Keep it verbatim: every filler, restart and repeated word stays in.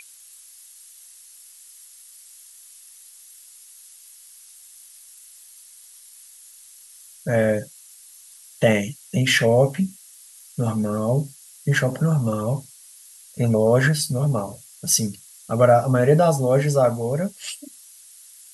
É, tem. Tem shopping normal, tem shopping normal, tem lojas normal. Assim, agora, a maioria das lojas agora